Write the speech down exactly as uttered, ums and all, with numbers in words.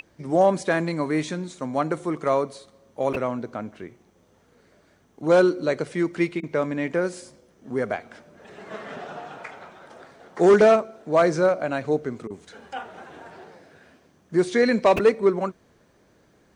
Warm standing ovations from wonderful crowds all around the country. Well, like a few creaking Terminators, we're back. Older, wiser, and I hope improved. The Australian public will want